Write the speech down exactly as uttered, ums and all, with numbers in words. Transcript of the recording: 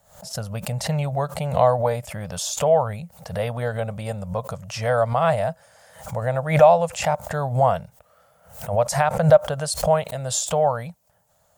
As we continue working our way through the story, today we are going to be in the book of Jeremiah, and we're going to read all of chapter one. Now, what's happened up to this point in the story